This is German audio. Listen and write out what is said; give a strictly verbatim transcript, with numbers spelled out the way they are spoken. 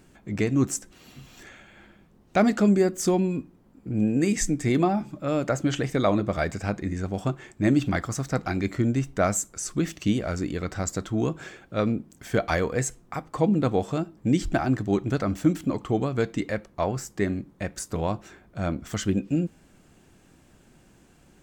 genutzt. Damit kommen wir zum nächsten Thema, äh, das mir schlechte Laune bereitet hat in dieser Woche, nämlich Microsoft hat angekündigt, dass SwiftKey, also ihre Tastatur, ähm, für iOS ab kommender Woche nicht mehr angeboten wird. Am fünften Oktober wird die App aus dem App Store ähm, verschwinden.